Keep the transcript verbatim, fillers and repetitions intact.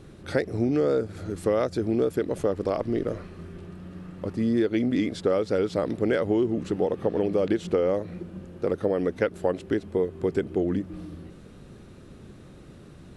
Omkring et hundrede og fyrre til et hundrede og femogfyrre kvadratmeter. Og de er rimelig ens størrelse alle sammen på nær hovedhuset, hvor der kommer nogen, der er lidt større, da der kommer en markant frontspids på, på den bolig.